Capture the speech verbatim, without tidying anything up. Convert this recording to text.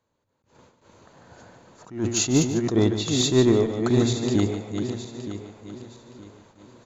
включи третью серию клиники